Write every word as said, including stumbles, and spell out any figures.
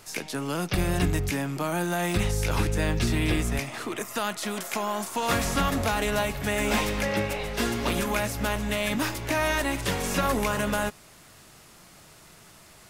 Said you look good in the dim bar light, so damn cheesy. Who'd have thought you'd fall for somebody like me? When you asked my name, I panicked, so out of my